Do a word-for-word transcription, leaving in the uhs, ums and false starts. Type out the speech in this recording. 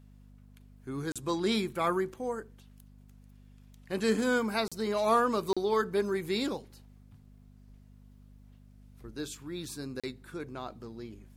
Who has believed our report? And to whom has the arm of the Lord been revealed? For this reason they could not believe.